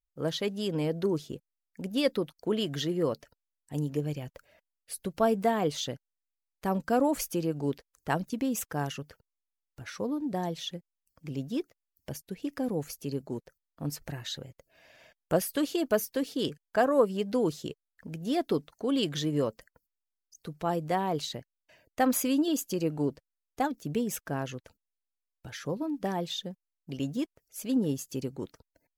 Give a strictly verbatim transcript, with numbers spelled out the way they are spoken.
лошадиные духи, где тут Кулик живет? Они говорят: ступай дальше, там коров стерегут, там тебе и скажут. Пошел он дальше, глядит, пастухи коров стерегут. Он спрашивает: пастухи, пастухи, коровьи духи, где тут Кулик живет? Ступай дальше, там свиней стерегут, там тебе и скажут. Пошел он дальше, глядит, свиней стерегут.